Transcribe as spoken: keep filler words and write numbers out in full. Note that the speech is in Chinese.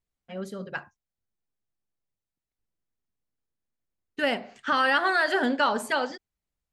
蛮优秀，对吧？对，好，然后呢就很搞笑，就